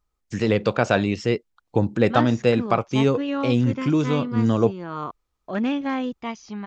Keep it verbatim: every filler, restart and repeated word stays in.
se le toca salirse マス completamente del クを partido 着 e 用ください incluso ま no す lo ようお願いいたしま